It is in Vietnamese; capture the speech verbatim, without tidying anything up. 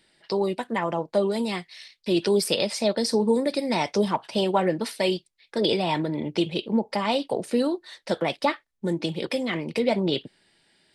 Tôi bắt đầu đầu tư á nha, thì tôi sẽ theo cái xu hướng đó chính là tôi học theo Warren Buffett. Có nghĩa là mình tìm hiểu một cái cổ phiếu thật là chắc, mình tìm hiểu cái ngành, cái doanh nghiệp